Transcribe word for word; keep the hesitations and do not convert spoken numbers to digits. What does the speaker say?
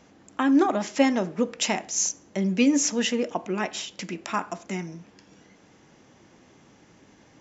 I'm not a fan of group chats and being socially obliged to be part of them.